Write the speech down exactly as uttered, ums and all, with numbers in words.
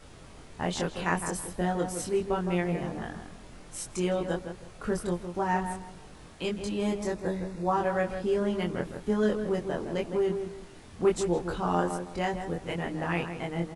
I shall cast a spell of sleep on Mariana, steal the crystal flask, empty it of the water of healing, and refill it with a liquid which will cause death within a night and a